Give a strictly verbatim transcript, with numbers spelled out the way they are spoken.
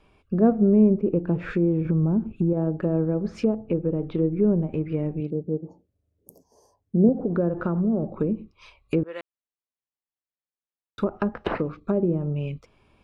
Gavumenti ekashwejuma yagarura busya ebiragiro byona ebyabirebeho. N'okugarukamu okwe ebiragiro Act of Parliament